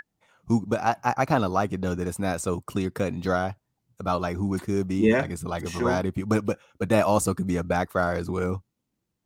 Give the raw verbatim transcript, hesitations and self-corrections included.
Who, but I, I, I kind of like it though that it's not so clear cut and dry about like who it could be. Yeah, like it's like a variety sure. of people, but but but that also could be a backfire as well.